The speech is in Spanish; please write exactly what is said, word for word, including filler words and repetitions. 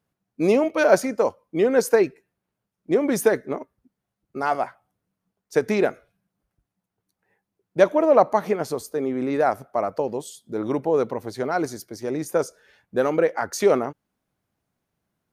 Ni un pedacito, ni un steak, ni un bistec, ¿no? Nada. Se tiran. De acuerdo a la página Sostenibilidad para Todos del grupo de profesionales y especialistas de nombre Acciona,